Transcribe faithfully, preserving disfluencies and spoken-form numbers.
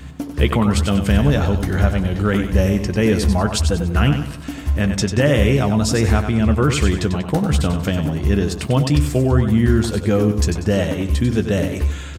Hey Cornerstone family, I hope you're having a great day. Today is March the ninth, and today I want to say happy anniversary to my Cornerstone family. It is twenty-four years ago today, to the day,